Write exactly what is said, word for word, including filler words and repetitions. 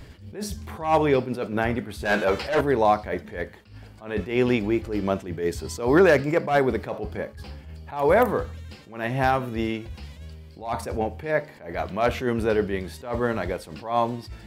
This probably opens up ninety percent of every lock I pick on a daily, weekly, monthly basis. So really I can get by with a couple picks. However, when I have the locks that won't pick, I got mushrooms that are being stubborn, I got some problems,